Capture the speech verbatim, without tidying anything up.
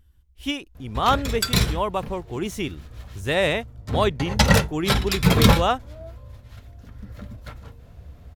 সি ইমান বেছি চিঞৰ-বাখৰ কৰিছিল যে মই দিনটোত কৰিম বুলি ভাবি থোৱা